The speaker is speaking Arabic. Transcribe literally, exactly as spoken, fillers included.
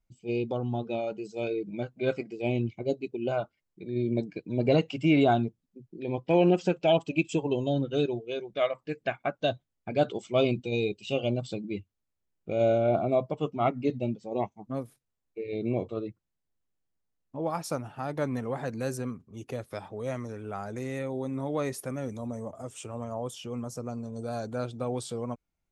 في برمجة ديزاين جرافيك ديزاين، الحاجات دي كلها، المج... مجالات كتير يعني. لما تطور نفسك تعرف تجيب شغل اونلاين غيره وغيره، وتعرف تفتح حتى حاجات اوفلاين ت- تشغل نفسك بيها. فانا اتفق معاك جدا بصراحة بس في النقطة دي. هو احسن حاجة ان الواحد لازم يكافح ويعمل اللي عليه، وان هو يستمر، ان هو ما يوقفش، ان هو ما يقعدش يقول مثلا ان ده ده ده وصل وانا